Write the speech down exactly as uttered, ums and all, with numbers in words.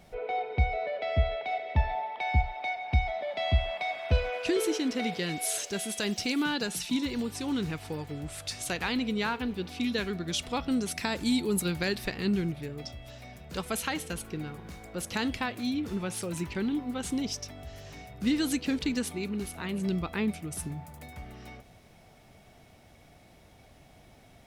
Künstliche Intelligenz, das ist ein Thema, das viele Emotionen hervorruft. Seit einigen Jahren wird viel darüber gesprochen, dass K I unsere Welt verändern wird. Doch was heißt das genau? Was kann K I und was soll sie können und was nicht? Wie wird sie künftig das Leben des Einzelnen beeinflussen?